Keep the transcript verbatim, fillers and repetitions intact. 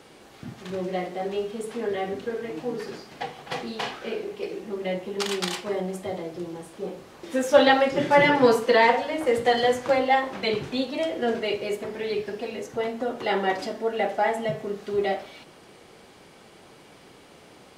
lograr también gestionar otros recursos y eh, que, lograr que los niños puedan estar allí más tiempo. Entonces, solamente para mostrarles, esta es la Escuela del Tigre, donde este proyecto que les cuento, la Marcha por la Paz, la Cultura